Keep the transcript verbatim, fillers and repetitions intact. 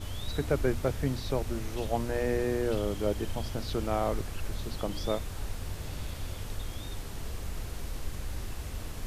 Est-ce que tu n'avais pas fait une sorte de journée euh, de la défense nationale ou quelque chose comme ça?